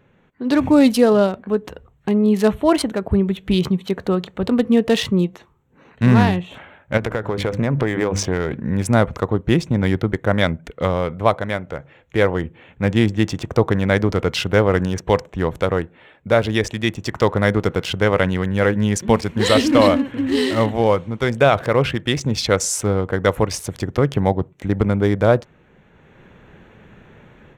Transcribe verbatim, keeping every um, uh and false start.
Другое дело, вот они зафорсят какую-нибудь песню в ТикТоке, потом от нее тошнит. Понимаешь? Mm. Это как вот сейчас мем появился, не знаю под какой песней, на Ютубе коммент, э, два коммента. Первый: надеюсь, дети ТикТока не найдут этот шедевр и не испортят его. Второй: даже если дети ТикТока найдут этот шедевр, они его не, не испортят ни за что. Вот, ну то есть да, хорошие песни сейчас, когда форсятся в ТикТоке, могут либо надоедать,